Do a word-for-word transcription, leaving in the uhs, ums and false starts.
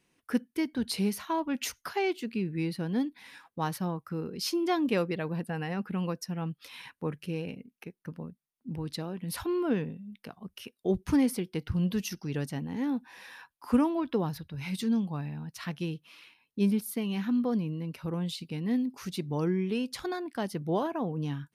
그때 또 제 사업을 축하해 주기 위해서는 와서 그 신장 개업이라고 하잖아요. 그런 것처럼 뭐 이렇게 그 그 뭐 뭐죠? 이런 선물 그러니까 이렇게 오픈했을 때 돈도 주고 이러잖아요. 그런 걸 또 와서 또 해 주는 거예요. 자기 일생에 한 번 있는 결혼식에는 굳이 멀리 천안까지 뭐 하러 오냐.